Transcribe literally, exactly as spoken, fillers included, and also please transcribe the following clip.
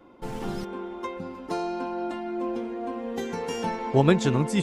我们只能继续。